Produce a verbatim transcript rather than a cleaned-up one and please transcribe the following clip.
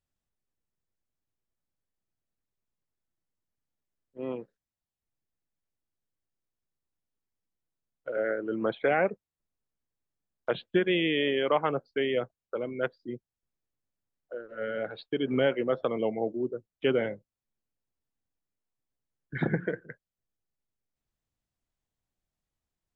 إمم. آآ للمشاعر، هاشتري راحة نفسية، سلام نفسي، آآ هاشتري دماغي مثلًا لو موجودة، كده يعني.